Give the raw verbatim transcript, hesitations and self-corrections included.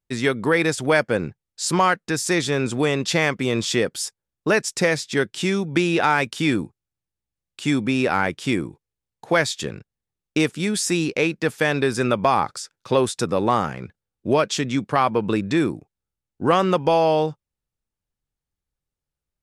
is your greatest weapon. Smart decisions win championships. Let's test your Q B I Q. Q B I Q. Question. If you see eight defenders in the box, close to the line, what should you probably do? Run the ball,